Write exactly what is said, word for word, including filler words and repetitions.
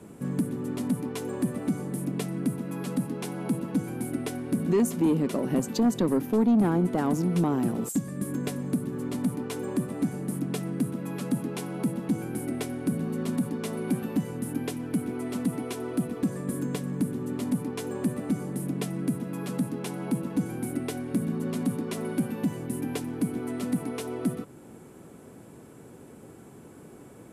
This vehicle has just over forty-nine thousand miles.